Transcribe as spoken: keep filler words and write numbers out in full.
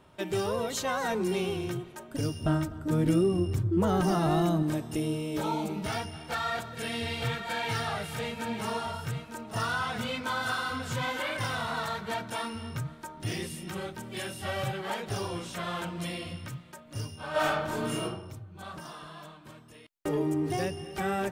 दोषान्नि कृपा कुरु महामते।